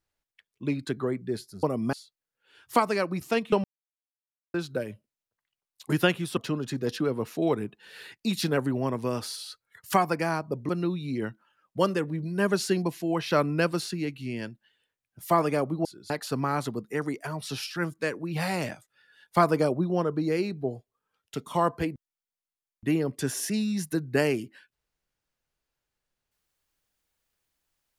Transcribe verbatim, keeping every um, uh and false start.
lead to great distance. Father God, we thank you this day. We thank you for the opportunity that you have afforded each and every one of us. Father God, the new year, one that we've never seen before, shall never see again. Father God, we want to maximize it with every ounce of strength that we have. Father God, we want to be able to carpe diem, to seize the day,